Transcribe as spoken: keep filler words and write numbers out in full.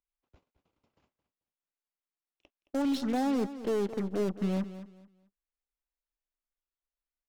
Он знает толк в Богме.